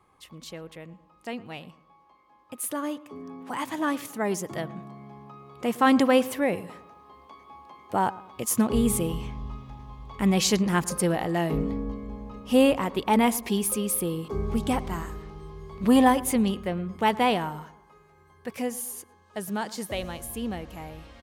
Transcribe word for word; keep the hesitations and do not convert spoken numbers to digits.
from children, don't we? It's like whatever life throws at them, they find a way through. But it's not easy, and they shouldn't have to do it alone. Here at the N S P C C, we get that. We like to meet them where they are, because as much as they might seem okay,